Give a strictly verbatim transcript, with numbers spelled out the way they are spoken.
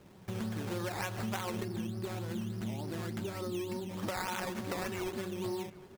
To the rat found in the gutter, all their guttural cries can't even move.